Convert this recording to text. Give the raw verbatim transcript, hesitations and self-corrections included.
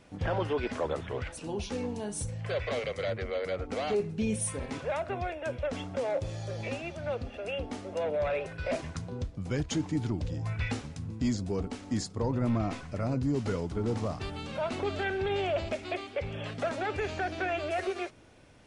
Samo drugi program slušaju. Slušaju nas. To je program Radio Beograda dva. To je biser. Zadovoljna sam što divno svi govorite. Večiti drugi. Izbor iz programa Radio Beograda dva. Kako da ne? Pa znate šta, to je jedini